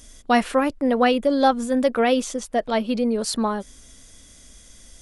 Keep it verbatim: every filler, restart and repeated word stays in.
Why frighten away the loves and the graces that lie hid in your smile?